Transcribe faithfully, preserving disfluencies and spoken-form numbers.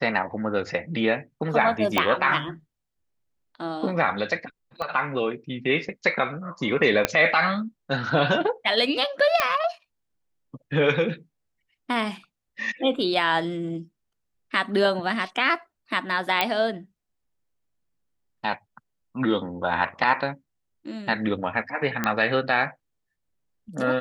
xe nào không bao giờ xẻng đi á, không Không bao giảm thì giờ chỉ có giảm tăng. hả? Ờ, Không giảm là chắc chắn là tăng rồi, thì thế chắc, chắc chắn chỉ có thể là xe tăng. trả lời nhanh quá vậy. À, thế thì à, hạt đường và hạt cát, hạt nào dài hơn? Hạt đường và hạt cát á? Hạt Ừ, đường và hạt cát thì hạt nào dài hơn ta? Ờ, rất